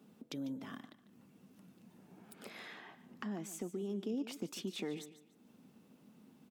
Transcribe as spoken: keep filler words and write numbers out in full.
doing that? Uh, so we engage the teachers